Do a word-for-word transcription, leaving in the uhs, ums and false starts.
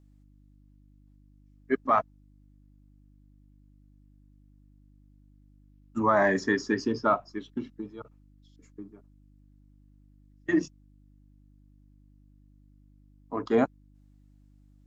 Je sais pas. Ouais, c'est c'est- c'est ça, c'est ce que je peux dire. Ce que je peux dire. Et- Ok.